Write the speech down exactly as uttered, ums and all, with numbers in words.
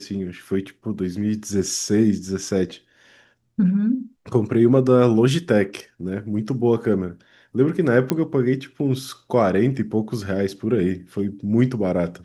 assim, acho que foi tipo dois mil e dezesseis, dezessete. Uhum. Comprei uma da Logitech, né? Muito boa a câmera. Lembro que na época eu paguei tipo uns quarenta e poucos reais por aí. Foi muito barato.